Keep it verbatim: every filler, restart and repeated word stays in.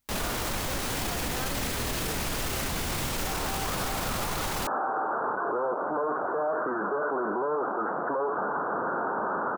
Well, smoke stack is definitely blowing some smoke.